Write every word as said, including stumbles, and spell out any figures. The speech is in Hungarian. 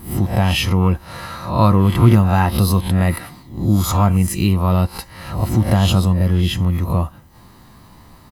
futásról, arról, hogy hogyan változott meg húsz-harminc év alatt a futás, azon belül is mondjuk a